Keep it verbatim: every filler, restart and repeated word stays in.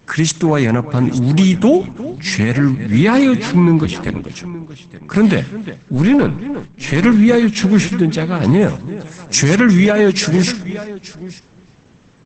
그리스도와 연합한 우리도 죄를 위하여 죽는 것이 되는 거죠. 그런데 우리는 죄를 위하여 죽으시던 자가 아니에요. 죄를 위하여 죽으시